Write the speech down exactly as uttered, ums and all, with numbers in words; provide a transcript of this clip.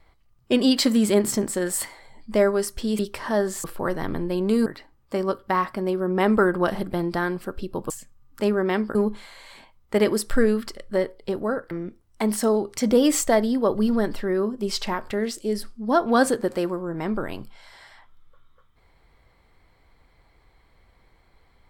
In each of these instances, there was peace because before them, and they knew. They looked back and they remembered what had been done for people. They remembered that it was proved that it worked. And so today's study, what we went through, these chapters, is what was it that they were remembering?